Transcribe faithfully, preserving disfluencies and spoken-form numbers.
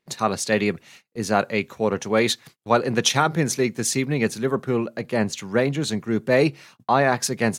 Tallaght Stadium is at a quarter to eight. While in the Champions League this evening, it's Liverpool against Rangers in Group A, Ajax against